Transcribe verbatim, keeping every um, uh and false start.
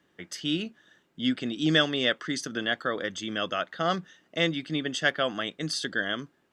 I T. You can email me at priest of the necro at gmail dot com, and you can even check out my Instagram,